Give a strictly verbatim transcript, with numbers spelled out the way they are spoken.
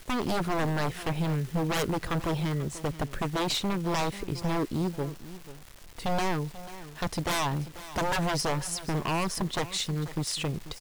No evil in life for him who rightly comprehends that the privation of life is no evil. To know how to die delivers us from all subjection and constraint.